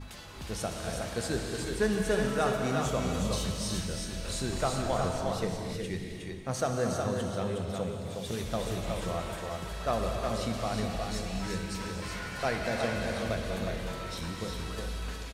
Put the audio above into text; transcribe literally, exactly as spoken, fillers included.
这散开。可是真正让林爽能启示的是钢化的出现。那上任时候主张用重，所以到处抓抓，到了到七八六八十一月之后，大概在两百多万集会。